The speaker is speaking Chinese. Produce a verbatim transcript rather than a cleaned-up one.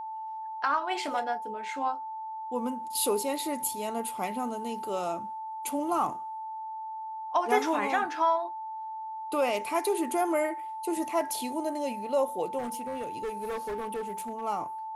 啊？为什么呢？怎么说？我们首先是体验了船上的那个冲浪，哦，在然船上后冲。对，它就是专门儿就是它提供的那个娱乐活动，其中有一个娱乐活动就是冲浪。